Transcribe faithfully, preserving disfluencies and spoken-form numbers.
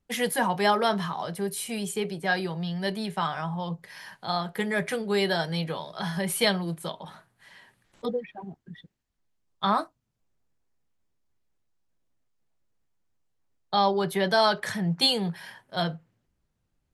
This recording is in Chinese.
就是最好不要乱跑，就去一些比较有名的地方，然后呃跟着正规的那种呃线路走。多多少少是啊。呃，我觉得肯定，呃，